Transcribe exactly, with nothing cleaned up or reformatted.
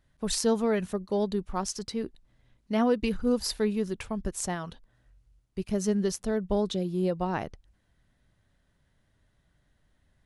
For silver and for gold do prostitute. Now it behooves for you the trumpet sound, because in this third bolgia ye abide.